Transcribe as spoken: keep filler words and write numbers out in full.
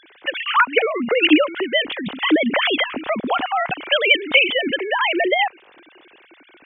From one of our affiliate stations in Diamond M.